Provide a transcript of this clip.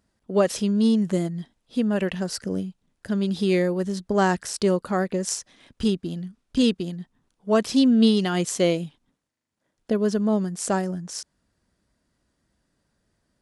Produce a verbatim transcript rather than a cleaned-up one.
"What's he mean, then?" he muttered huskily, coming here with his black steel carcass, peeping, peeping. "What's he mean, I say?" There was a moment's silence.